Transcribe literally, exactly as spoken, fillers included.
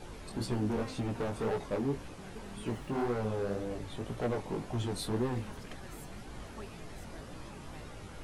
Est-ce que c'est une belle activité à faire entre amis, surtout, euh, surtout pendant le coucher de soleil.